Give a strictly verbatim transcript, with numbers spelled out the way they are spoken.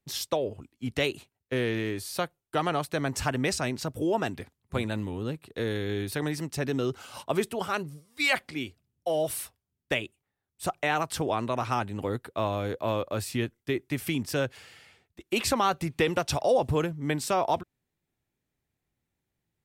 står i dag, øh, så gør man også det, at man tager det med sig ind, så bruger man det på en eller anden måde. Ikke? Øh, så kan man ligesom tage det med. Og hvis du har en virkelig off-dag, så er der to andre, der har din ryg og, og, og siger, det, det er fint. Så det er ikke så meget de dem, der tager over på det, men så op